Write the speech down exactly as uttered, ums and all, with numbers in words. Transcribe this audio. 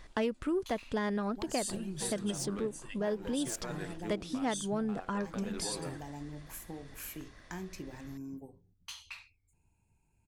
"I approve that plan altogether," said Mister Brooke, well pleased that he had won the argument.